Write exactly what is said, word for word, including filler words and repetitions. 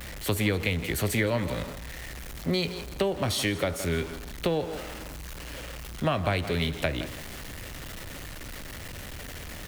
卒業研究、卒業論文にと、まあ、就活と、まあ、バイトに行ったり、